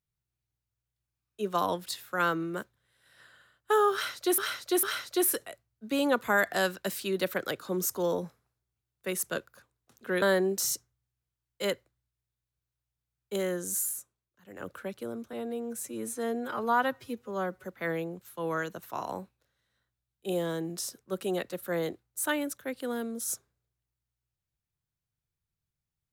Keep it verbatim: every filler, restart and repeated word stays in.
evolved from, oh, just just just being a part of a few different like homeschool Facebook groups, and it is, I don't know, curriculum planning season. A lot of people are preparing for the fall and looking at different science curriculums,